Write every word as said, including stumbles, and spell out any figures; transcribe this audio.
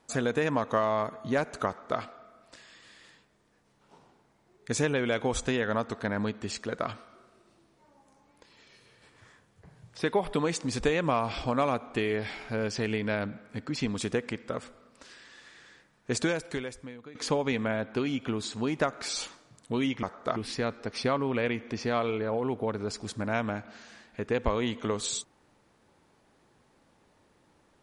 selle teemaga jätkata ja selle üle koos teiega natukene mõtiskleda. See kohtumõistmise teema on alati selline küsimusi tekitav. Sest ühest küljest me ju kõik soovime, et õiglus võidaks, õiglata, seataks jalule, eriti seal ja olukordades, kus me näeme, et ebaõiglus